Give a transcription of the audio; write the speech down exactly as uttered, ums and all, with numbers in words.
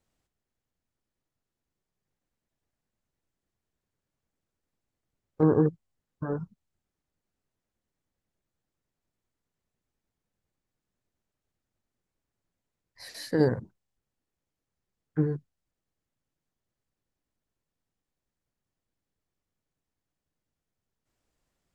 嗯嗯嗯是，嗯